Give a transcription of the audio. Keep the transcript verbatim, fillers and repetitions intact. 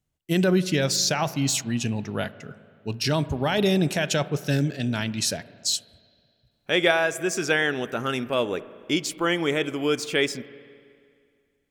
N W T F's Southeast Regional Director. We'll jump right in and catch up with them in ninety seconds. Hey guys, this is Aaron with the Hunting Public. Each spring we head to the woods chasing